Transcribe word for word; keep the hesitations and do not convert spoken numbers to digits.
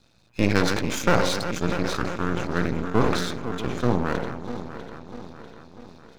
He has confessed that he prefers writing books to film writing.